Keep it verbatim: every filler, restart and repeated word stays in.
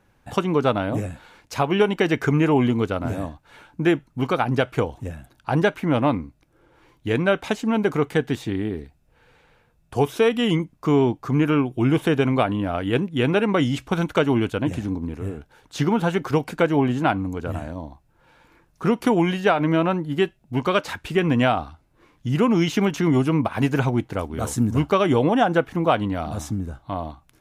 터진 거잖아요. 예. 잡으려니까 이제 금리를 올린 거잖아요. 예. 근데 물가가 안 잡혀. 예. 안 잡히면은 옛날 팔십 년대 그렇게 했듯이 더 세게 그 금리를 올렸어야 되는 거 아니냐. 옛, 옛날엔 막 이십 퍼센트까지 올렸잖아요. 예. 기준금리를. 예. 지금은 사실 그렇게까지 올리지는 않는 거잖아요. 예. 그렇게 올리지 않으면은 이게 물가가 잡히겠느냐. 이런 의심을 지금 요즘 많이들 하고 있더라고요. 맞습니다. 물가가 영원히 안 잡히는 거 아니냐. 맞습니다. 아.